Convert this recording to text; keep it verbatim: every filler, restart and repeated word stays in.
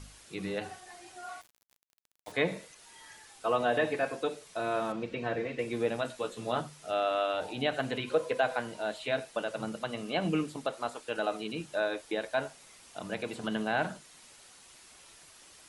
gitu ya. Oke, kalau nggak ada kita tutup uh, meeting hari ini. Thank you very much buat semua. Uh, ini akan di-record, kita akan uh, share kepada teman-teman yang yang belum sempat masuk ke dalam ini. Uh, biarkan uh, mereka bisa mendengar.